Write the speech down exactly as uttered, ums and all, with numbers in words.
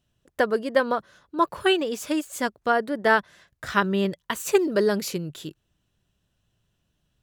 ꯇꯕꯒꯤꯗꯃꯛ ꯃꯈꯣꯏꯅ ꯏꯁꯩ ꯁꯛꯄ ꯑꯗꯨꯗ ꯈꯥꯃꯦꯟ ꯑꯁꯤꯟꯕ ꯂꯪꯁꯤꯟꯈꯤ꯫